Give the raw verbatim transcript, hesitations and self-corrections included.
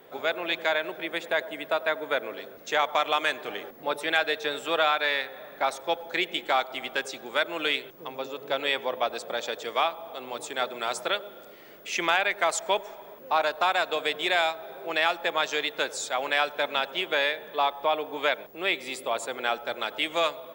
Guvernului care nu privește activitatea Guvernului, ci a Parlamentului. Moțiunea de cenzură are ca scop critica activității Guvernului. Am văzut că nu e vorba despre așa ceva în moțiunea dumneavoastră. Și mai are ca scop arătarea, dovedirea unei alte majorități, a unei alternative la actualul guvern. Nu există o asemenea alternativă.